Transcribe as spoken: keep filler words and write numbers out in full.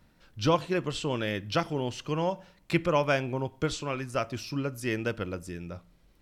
Giochi che le persone già conoscono, che però vengono personalizzati sull'azienda e per l'azienda.